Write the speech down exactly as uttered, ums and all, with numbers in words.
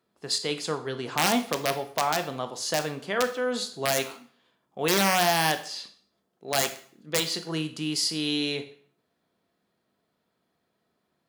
The stakes are really high for level five and level seven characters. Like, we are at, like, basically D C